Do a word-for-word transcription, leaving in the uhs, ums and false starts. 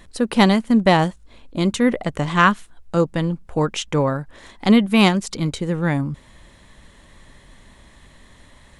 So Kenneth and Beth entered at the half-open porch door and advanced into the room.